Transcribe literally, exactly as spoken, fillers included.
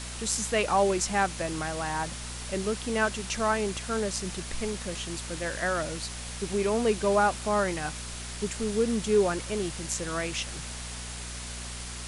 just as they always have been, my lad, and looking out to try and turn us into pincushions for their arrows, if we'd only go out far enough, which we wouldn't do on any consideration.